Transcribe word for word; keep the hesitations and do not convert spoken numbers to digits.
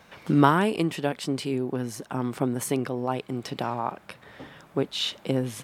My introduction to you was um, from the single Light into Dark, which is